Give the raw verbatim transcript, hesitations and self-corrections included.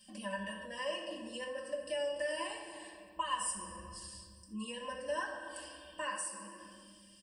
ध्यान रखना है कि नियर मतलब क्या होता है, पास में। नियर मतलब पास में।